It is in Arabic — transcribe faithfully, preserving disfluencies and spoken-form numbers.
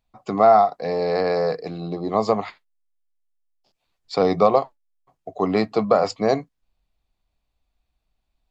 مع آه، اللي بينظم الح- صيدلة وكلية طب أسنان